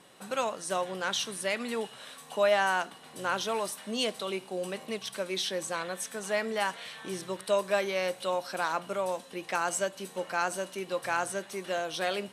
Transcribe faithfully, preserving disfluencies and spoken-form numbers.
Dobro za ovu našu zemlju koja, nažalost, nije toliko umetnička, više je zanatska zemlja i zbog toga je to hrabro prikazati, pokazati, dokazati da želim